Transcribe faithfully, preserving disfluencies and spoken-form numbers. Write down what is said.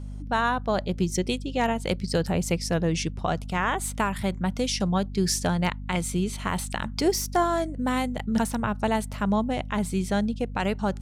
و با اپیزودی دیگر از اپیزودهای سکسولوژی پادکست در خدمت شما دوستان عزیز هستم. دوستان، من میخواستم اول از تمام عزیزانی که برای پادکست